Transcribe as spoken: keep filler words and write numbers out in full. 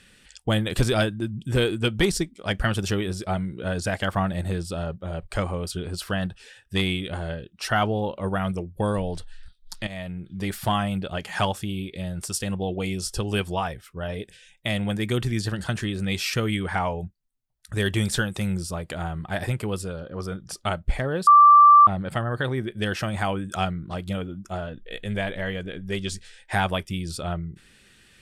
when because uh, the, the the basic like premise of the show is um uh, Zac Efron and his uh, uh co-host, his friend, they uh travel around the world and they find like healthy and sustainable ways to live life, right? And when they go to these different countries and they show you how they're doing certain things, like um I, I think it was a it was a uh, Paris. Um, if I remember correctly, they're showing how, um, like, you know, uh, in that area, they just have like these, um,